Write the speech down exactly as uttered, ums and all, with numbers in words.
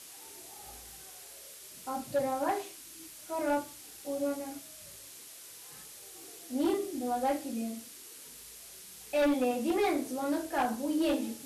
Абдурабаш харап урона. Мин двада тебе. Элледи мен звонокка бу ежик